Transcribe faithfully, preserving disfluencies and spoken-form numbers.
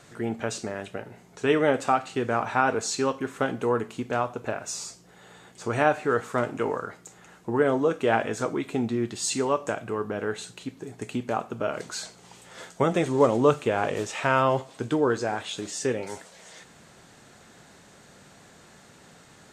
Green Pest Management. Today we're going to talk to you about how to seal up your front door to keep out the pests. So we have here a front door. What we're going to look at is what we can do to seal up that door better so keep the, to keep out the bugs. One of the things we want to look at is how the door is actually sitting.